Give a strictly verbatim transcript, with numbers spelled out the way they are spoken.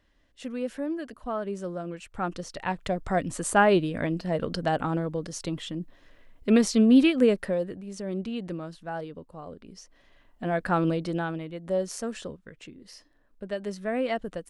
Should we affirm that the qualities alone which prompt us to act our part in society are entitled to that honorable distinction, it must immediately occur that these are indeed the most valuable qualities, and are commonly denominated the social virtues, but that this very epithet